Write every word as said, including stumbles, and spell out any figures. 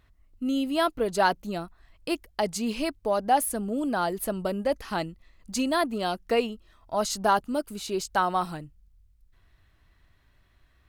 ਨੀਵੀਆਂ ਪ੍ਰਜਾਤੀਆਂ ਇੱਕ ਅਜਿਹੇ ਪੌਦਾ ਸਮੂਹ ਨਾਲ ਸਬੰਧਤ ਹਨ ਜਿਨ੍ਹਾਂ ਦੀਆਂ ਕਈ ਔਸ਼ਧਾਤਮਕ ਵਿਸ਼ੇਸ਼ਤਾਵਾਂ ਹਨ।